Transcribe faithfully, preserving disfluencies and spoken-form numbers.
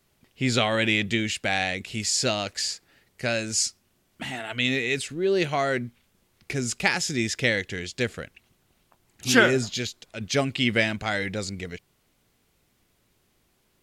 he's already a douchebag. He sucks. Because, man, I mean, it's really hard because Cassidy's character is different. He sure. is just a junkie vampire who doesn't give a shit.